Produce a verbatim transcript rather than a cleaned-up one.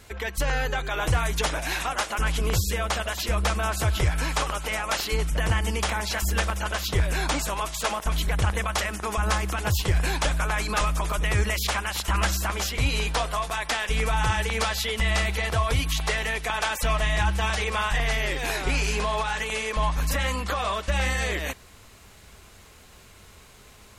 血液だから大丈夫新たな日にしてよ正しい拝む朝日この手合わしって何に感謝すれば正しい味噌もクソも時が経てば全部笑い話だから今はここで嬉し悲し魂寂しいことばかりはありはしねえけど生きてるからそれ当たり前いいも悪いも全肯定